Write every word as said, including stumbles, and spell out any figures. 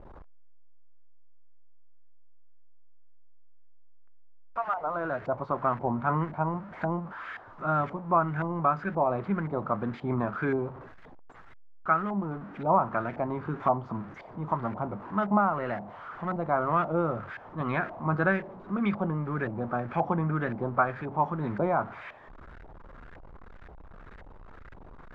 ประมาณนั้นเลยแหละจากประสบการณ์ผมทั้งทั้งทั้งเอ่อฟุตบอลทั้งบาสเกตบอลอะไรที่มันเกี่ยวกับเป็นทีมเนี่ยคือการร่วมมือระหว่างกันและกันนี่คือความสำมีความสำคัญแบบมากๆเลยแหละเพราะมันจะกลายเป็นว่าเอออย่างเงี้ยมันจะได้ไม่มีคนหนึงดูเด่นเกินไปพอคนหนึงดูเด่นเกินไปคือพอคนอื่นก็อยาก